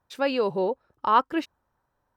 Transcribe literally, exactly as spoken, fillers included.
अश्वयोः आकृष्ट